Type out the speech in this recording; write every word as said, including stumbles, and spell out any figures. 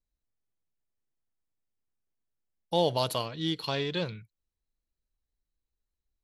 어, 맞아. 이 과일은